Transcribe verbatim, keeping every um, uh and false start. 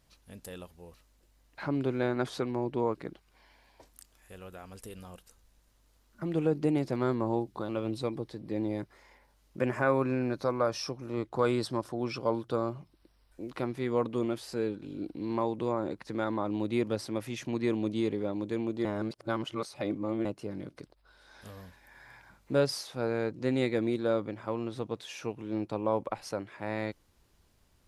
انت ايه الاخبار؟ الحمد لله، نفس الموضوع كده. حلو، ده عملت ايه النهارده؟ الحمد لله الدنيا تمام اهو، كنا بنظبط الدنيا. بنحاول نطلع الشغل كويس ما فيهوش غلطة. كان في برضو نفس الموضوع، اجتماع مع المدير، بس ما فيش مدير مديري بقى، مدير مدير يعني مش مش صحيح يعني وكده. اه. بس فالدنيا جميلة، بنحاول نظبط الشغل نطلعه بأحسن حاجة.